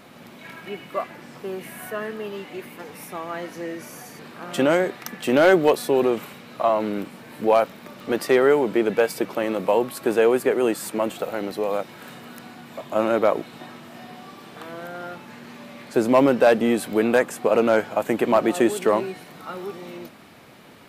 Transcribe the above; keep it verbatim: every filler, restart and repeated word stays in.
You've got, there's so many different sizes. Um, do you know, do you know what sort of um, wipe material would be the best to clean the bulbs? Because they always get really smudged at home as well. I don't know about... Uh, Says mum and dad use Windex, but I don't know, I think it might be I too strong. Use, I wouldn't use